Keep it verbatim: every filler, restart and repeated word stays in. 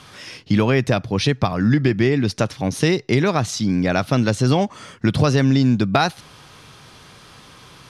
Il aurait été approché par l'U B B, le Stade Français et le Racing. À la fin de la saison, le troisième ligne de Bath